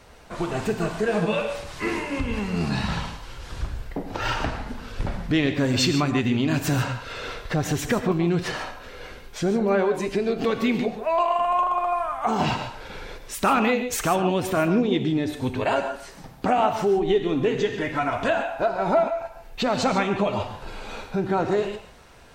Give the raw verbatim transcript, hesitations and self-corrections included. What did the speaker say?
Până atâta treabă. Bine că a ieșit mai de dimineață, ca să scap un minut, să nu mai auzi când tot timpul. Stane, scaunul ăsta nu e bine scuturat, praful e de un deget pe canapea, aha, și așa mai încolo. Încate